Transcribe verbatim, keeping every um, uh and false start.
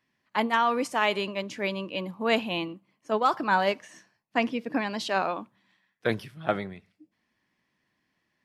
and now residing and training in Hue Hin. So welcome, Alex. Thank you for coming on the show. Thank you for having me.